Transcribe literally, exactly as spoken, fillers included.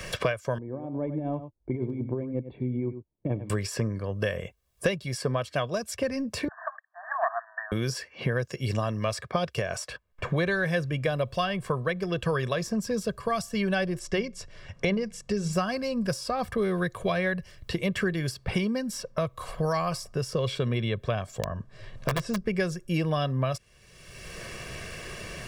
platform you're on right now, because we bring it to you every single day. Thank you so much. Now let's get into Elon news here at the Elon Musk Podcast. Twitter has begun applying for regulatory licenses across the United States, and it's designing the software required to introduce payments across the social media platform. Now, this is because Elon Musk